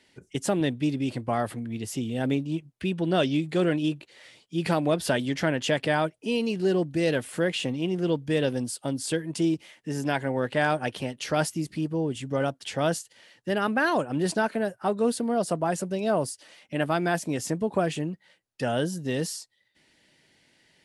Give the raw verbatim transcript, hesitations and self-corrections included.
it's something that B two B can borrow from B two C. I mean, you, people know you go to an e e-com website, you're trying to check out any little bit of friction, any little bit of uncertainty. This is not going to work out. I can't trust these people, which you brought up the trust. Then I'm out. I'm just not going to, I'll go somewhere else. I'll buy something else. And if I'm asking a simple question, does this